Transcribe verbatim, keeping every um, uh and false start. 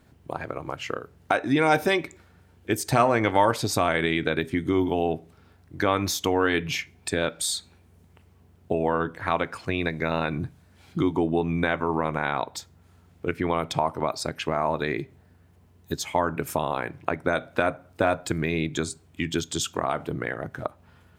I have it on my shirt. I, you know, I think it's telling of our society that if you Google gun storage tips or how to clean a gun, Google will never run out. But if you want to talk about sexuality, it's hard to find. Like that, that, that to me, just you just described America.